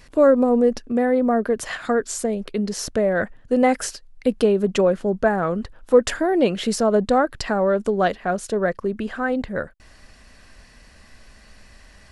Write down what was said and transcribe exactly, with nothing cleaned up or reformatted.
For a moment, Mary Margaret's heart sank in despair. The next, it gave a joyful bound, for turning she saw the dark tower of the lighthouse directly behind her.